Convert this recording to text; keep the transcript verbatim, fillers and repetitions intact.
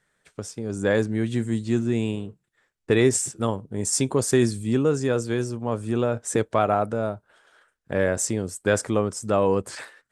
Tipo assim, os dez mil dividido em três, não, em cinco ou seis vilas e às vezes uma vila separada, é, assim, uns dez quilômetros da outra.